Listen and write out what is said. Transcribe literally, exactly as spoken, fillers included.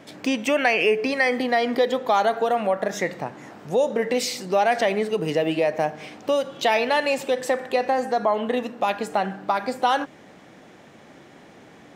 कि जो eighteen ninety nine का जो काराकोरम वाटरशेड था वो ब्रिटिश द्वारा चाइनीज़ को भेजा भी गया था। तो चाइना ने इसको एक्सेप्ट किया था as the boundary with Pakistan. Pakistan